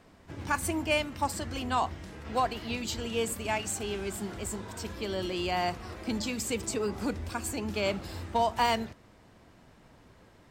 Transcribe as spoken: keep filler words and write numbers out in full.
Passing game, possibly not what it usually is. The ice here isn't isn't particularly uh, conducive to a good passing game, but um